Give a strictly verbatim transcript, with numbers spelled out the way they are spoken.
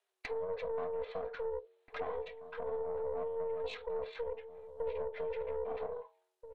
Towards a manufactured plant containing one million square feet is located in Buffalo.